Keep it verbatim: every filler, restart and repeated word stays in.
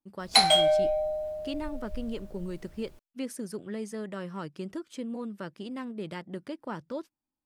quá trình điều trị. Kỹ năng và kinh nghiệm của người thực hiện. Việc sử dụng laser đòi hỏi kiến thức chuyên môn và kỹ năng để đạt được kết quả tốt.